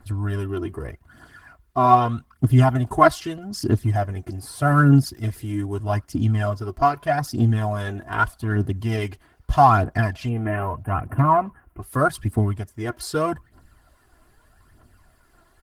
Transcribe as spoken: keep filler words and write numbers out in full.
It's really, really great. Um, if you have any questions, if you have any concerns, if you would like to email into the podcast, email in after the gig pod at gmail dot com. But first, before we get to the episode,